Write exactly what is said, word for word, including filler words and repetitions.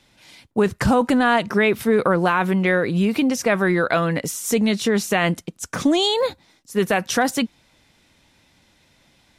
With coconut, grapefruit, or lavender, you can discover your own signature scent. It's clean, so it's that trusted